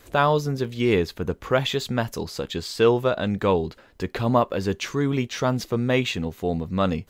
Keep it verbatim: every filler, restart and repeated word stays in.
thousands of years for the precious metals such as silver and gold to come up as a truly transformational form of money.